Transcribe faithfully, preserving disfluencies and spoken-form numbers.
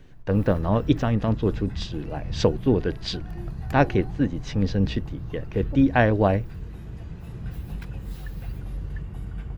等等，然后一张一张做出纸来，手做的纸，大家可以自己亲身去体验，可以 D I Y。